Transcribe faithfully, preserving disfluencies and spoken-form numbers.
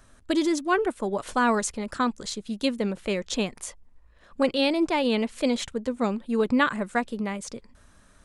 But it is wonderful what flowers can accomplish if you give them a fair chance. When Anne and Diana finished with the room, you would not have recognized it.